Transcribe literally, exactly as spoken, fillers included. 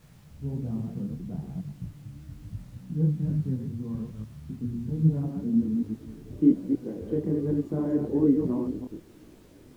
Slow down towards the back. Just have to absorb. You can hold it up and then keep your check it to the side, or you can always